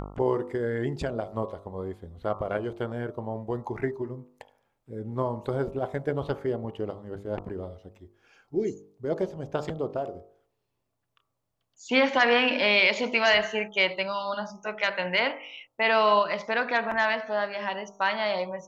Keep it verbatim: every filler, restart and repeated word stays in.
porque hinchan las notas, como dicen. O sea, para ellos tener como un buen currículum, eh, no, entonces la gente no se fía mucho de las universidades privadas aquí. Uy, veo que se me está haciendo tarde. Sí, está bien. Eh, eso te iba a decir que tengo un asunto que atender, pero espero que alguna vez pueda viajar a España y ahí me